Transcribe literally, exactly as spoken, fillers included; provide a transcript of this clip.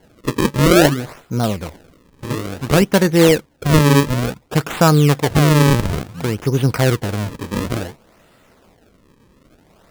なるほど。バリカレで、お客さんのこう、こう曲順変えるってあるんですけど、